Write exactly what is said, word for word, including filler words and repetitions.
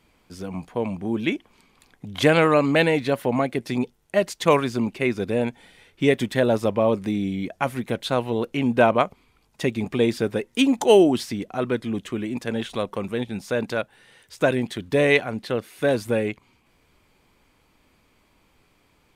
Mpombuli, General Manager for Marketing at Tourism K Z N, here to tell us about the Africa Travel Indaba taking place at the Inkosi Albert Luthuli International Convention Center starting today until Thursday.